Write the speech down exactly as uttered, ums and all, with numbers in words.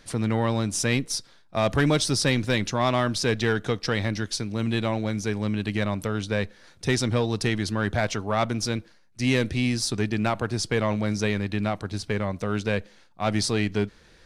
from the New Orleans Saints. Uh, pretty much the same thing. Teron Armstead, Jared Cook, Trey Hendrickson, limited on Wednesday, limited again on Thursday. Taysom Hill, Latavius Murray, Patrick Robinson, D N Ps, so they did not participate on Wednesday and they did not participate on Thursday. Obviously, the